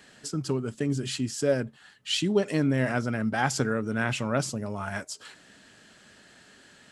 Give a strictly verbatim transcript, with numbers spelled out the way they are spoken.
Listen to the things that she said. She went in there as an ambassador of the National Wrestling Alliance.